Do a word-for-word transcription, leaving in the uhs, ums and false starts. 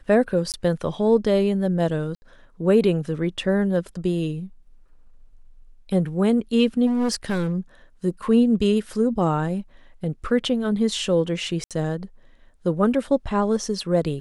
Ferko spent the whole day in the meadows, waiting the return of the bee. And when evening was come, the queen bee flew by, and perching on his shoulder she said, "The wonderful palace is ready.